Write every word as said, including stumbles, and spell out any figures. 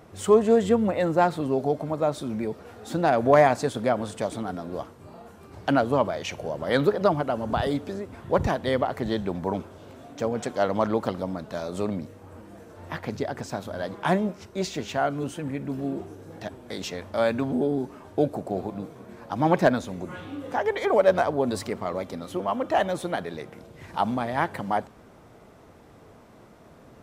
sojojinmu in za su zo ko kuma za su biyo suna waya sai su gaya musu cewa suna nan zuwa, ana zuwa ba a shi kowa ba. Yanzu idan faɗa ma ba a yi wata ɗaya ba aka je Dumburum can wacce karamar local government ta Zurmi, aka je aka sa su a daji, an ishe shanu sun fi dubu dubu uku ko hudu, amma mutanen sun gudu. Kaga da irin waɗannan abubuwan da suke faruwa kenan, su ma mutanen suna da laifi, amma ya kamata